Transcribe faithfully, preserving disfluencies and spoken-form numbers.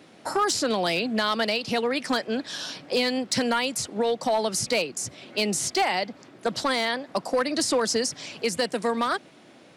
personally nominate Hillary Clinton in tonight's roll call of states. Instead, the plan, according to sources, is that the Vermont